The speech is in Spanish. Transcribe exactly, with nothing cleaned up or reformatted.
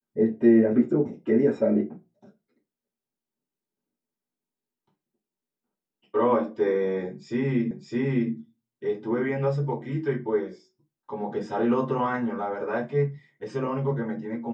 Este, ¿has visto qué día sale? Bro, este, sí, sí, estuve viendo hace poquito y pues como que sale el otro año. La verdad es que eso es lo único que me tiene